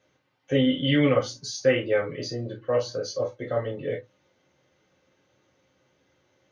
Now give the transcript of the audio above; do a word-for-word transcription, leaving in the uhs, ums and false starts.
The Junos Stadium is in the process of becoming a